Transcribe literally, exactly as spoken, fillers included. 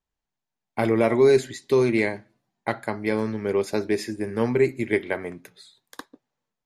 A lo largo de su historia, ha cambiado numerosas veces de nombre y reglamentos.